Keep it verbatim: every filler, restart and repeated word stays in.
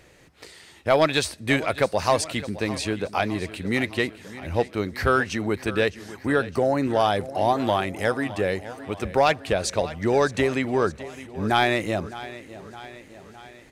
Yeah, I want to just do a couple of housekeeping things here that I need to communicate and hope to encourage you with today. We are going live online every day with the broadcast called Your Daily Word, nine A M